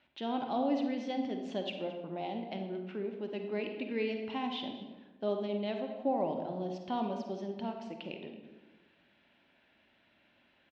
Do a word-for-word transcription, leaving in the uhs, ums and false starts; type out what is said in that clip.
John always resented such reprimand and reproof with a great degree of passion, though they never quarrelled unless Thomas was intoxicated.